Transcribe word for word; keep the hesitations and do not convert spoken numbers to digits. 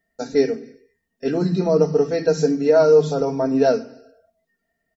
el último de los profetas enviados a la humanidad.